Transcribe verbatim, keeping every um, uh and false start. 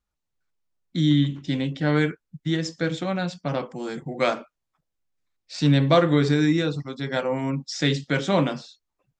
y tiene que haber diez personas para poder jugar. Sin embargo, ese día solo llegaron seis personas.